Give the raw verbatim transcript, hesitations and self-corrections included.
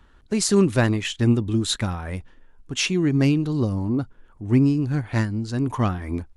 They soon vanished in the blue sky, but she remained alone, wringing her hands and crying.